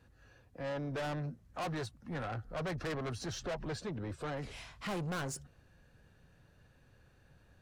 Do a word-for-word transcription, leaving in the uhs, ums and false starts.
And um, I've just, you know, I think people have just stopped listening, to be frank. Hey, Muzz.